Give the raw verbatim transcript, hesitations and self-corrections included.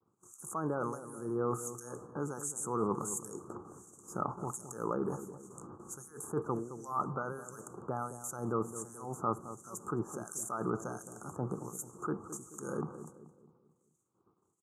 I find out in later videos that that was actually sort of a mistake. So we'll get there later. So here it fits a lot better, like down inside those channels. I was, I was pretty satisfied with that. I think it looks pretty good.